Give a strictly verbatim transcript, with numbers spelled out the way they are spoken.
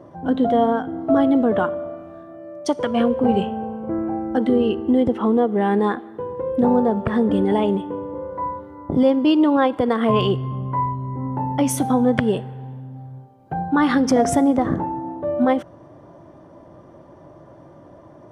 ꯑꯗꯨꯗ ꯃꯥꯏ ꯅꯝꯕꯔꯗꯣ ꯆꯠꯇꯕ ꯌꯥꯝ ꯀꯨꯏꯔꯦ ꯑꯗꯨꯏ ꯅꯣꯏꯗ ꯐꯥꯎꯅꯕ꯭ꯔꯥꯅ ꯅꯉꯣꯟꯗ ꯑꯝꯇ ꯍꯪꯒꯦꯅ ꯂꯥꯛꯏꯅꯦ ꯂꯦꯝꯕꯤ ꯅꯨꯡꯉꯥꯏꯇꯅ ꯍꯥꯏꯔꯛꯏ ꯑꯩꯁꯨ ꯐꯥꯎꯅꯗꯤꯌꯦ ꯃꯥꯏ ꯍꯪꯖꯔꯛꯁꯅꯤꯗ ꯃꯥꯏ